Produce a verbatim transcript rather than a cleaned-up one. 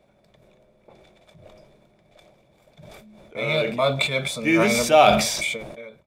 Uh, mud chips and dude, this sucks. Shit.